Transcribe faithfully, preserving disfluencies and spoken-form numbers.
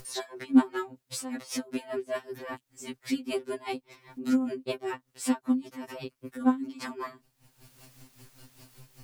फिसा बिमानाव फिसा फिसौ बेराम जाहोग्रा जिबख्रि देरबोनाय भ्रुण एबा फिसाख'नि थाखाय गोबां गिथावना।